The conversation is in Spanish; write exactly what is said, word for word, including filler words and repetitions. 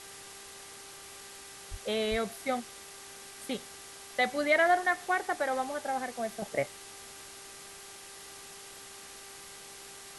Eh, opción, sí. Te pudiera dar una cuarta, pero vamos a trabajar con estos tres.